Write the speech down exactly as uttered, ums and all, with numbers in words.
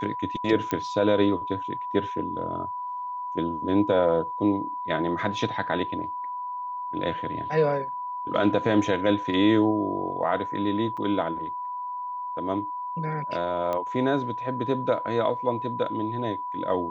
بتفرق كتير في السالري، وبتفرق كتير في ال في ان انت تكون يعني ما حدش يضحك عليك هناك من الاخر يعني. ايوه ايوه يبقى انت فاهم شغال في ايه وعارف ايه اللي ليك وايه اللي عليك. تمام. آه وفي ناس بتحب تبدا هي اصلا تبدا من هناك الاول.